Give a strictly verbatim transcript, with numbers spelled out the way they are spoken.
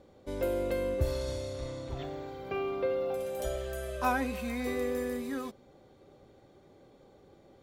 I hear